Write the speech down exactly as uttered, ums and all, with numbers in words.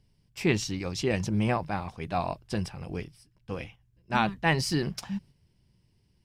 确实有些人是没有办法回到正常的位置，对。那但是